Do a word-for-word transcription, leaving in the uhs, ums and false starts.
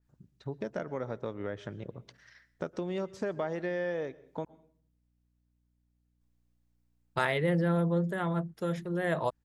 ঢুকে তারপরে হয়তো প্রিপারেশন নিব। তা তুমি হচ্ছে বাইরে কোন বাইরে যাওয়া বলতে আমার তো আসলে